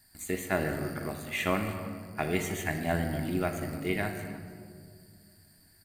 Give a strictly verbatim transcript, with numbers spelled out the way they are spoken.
César del Rosellón a veces añaden olivas enteras